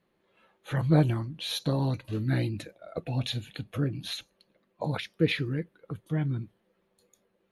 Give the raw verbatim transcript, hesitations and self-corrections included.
From then on, Stade remained a part of the Prince Archbishopric of Bremen.